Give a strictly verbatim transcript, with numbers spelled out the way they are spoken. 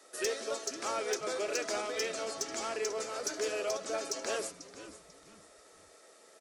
Habiendo corre caminos, arriba unas piedrotas.